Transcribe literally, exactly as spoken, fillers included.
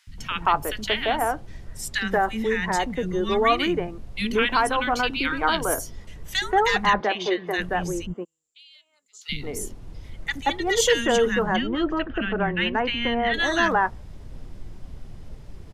topics such, such as, as stuff, stuff we've, we've had, had to Google, Google while reading, reading. New, new titles, titles on our T B R, T B R list, list. Film, film adaptations, adaptations that we've seen, seen. News. At the, At the end of the shows, you'll have new books to put on your nightstand and a last